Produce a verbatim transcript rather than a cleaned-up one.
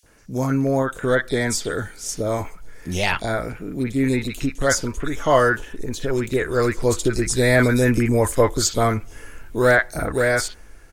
one more correct answer. So yeah, uh, we do need to keep pressing pretty hard until we get really close to the exam, and then be more focused on ra- uh, R A S.